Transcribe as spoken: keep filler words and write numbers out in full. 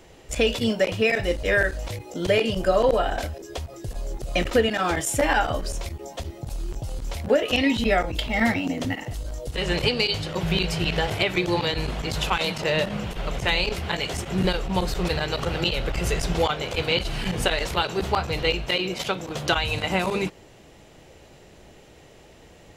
taking the hair that they're letting go of and putting on ourselves, what energy are we carrying in that? There's an image of beauty that every woman is trying to obtain, and it's no, most women are not going to meet it because it's one image. So it's like with white men, they, they struggle with dyeing their hair. Only